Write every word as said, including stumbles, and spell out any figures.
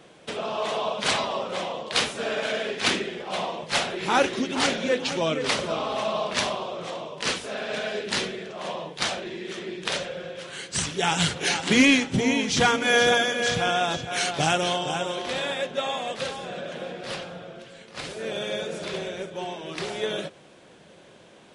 هر کدوم یک بار سیاه بی پوشم شب برای داغ بانوی